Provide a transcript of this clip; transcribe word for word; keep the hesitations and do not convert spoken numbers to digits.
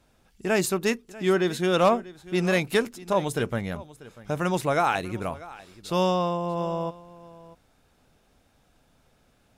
Reiser opp dit, gjør det vi skal gjøre, vinner enkelt, ta med oss tre poeng hjem. For det Mosslaget er ikke bra. Så